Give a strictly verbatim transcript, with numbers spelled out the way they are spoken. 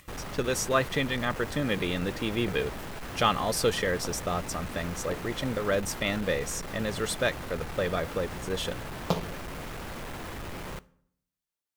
to this life-changing opportunity in the T V booth. John also shares his thoughts on things like reaching the Reds fan base and his respect for the play-by-play position.